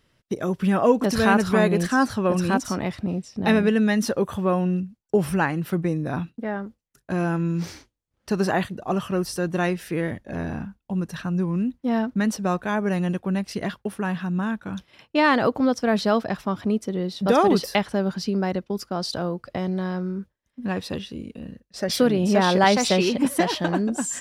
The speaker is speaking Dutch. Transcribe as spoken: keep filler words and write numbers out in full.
Die open jou ook te het werk. Het gaat gewoon het niet. Het gaat gewoon echt niet. Nee. En we willen mensen ook gewoon offline verbinden. Ja. Um, dat is eigenlijk de allergrootste drijfveer uh, om het te gaan doen. Ja. Mensen bij elkaar brengen en de connectie echt offline gaan maken. Ja, en ook omdat we daar zelf echt van genieten. Dus wat Dood. we dus echt hebben gezien bij de podcast ook. En um, live sessie, uh, session. Sorry, session, ja, live session, sessions.